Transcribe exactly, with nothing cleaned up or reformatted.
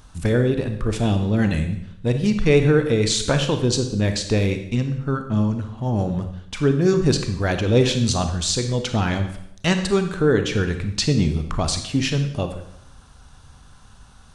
varied and profound learning, then he paid her a special visit the next day in her own home to renew his congratulations on her signal triumph and to encourage her to continue the prosecution of